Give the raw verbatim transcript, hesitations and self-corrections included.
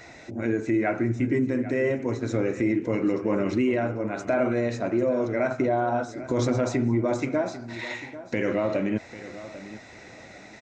Es decir, al principio intenté, pues eso, decir pues los buenos días, buenas tardes, adiós, gracias, cosas así muy básicas, pero claro, también